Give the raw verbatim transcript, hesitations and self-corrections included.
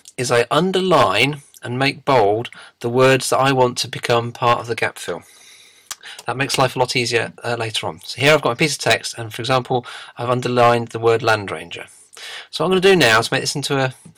is I underline and make bold the words that I want to become part of the gap fill. That makes life a lot easier uh, later on. So here I've got a piece of text, and for example I've underlined the word Land Ranger. So what I'm going to do now to make this into a,